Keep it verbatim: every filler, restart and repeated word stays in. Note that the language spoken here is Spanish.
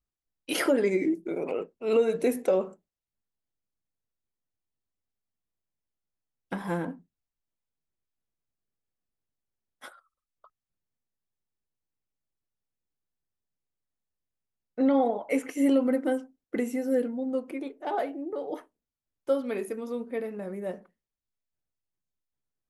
Híjole, lo detesto. Ajá. No, es que es el hombre más precioso del mundo. Que... Ay, no. Todos merecemos un Jera en la vida.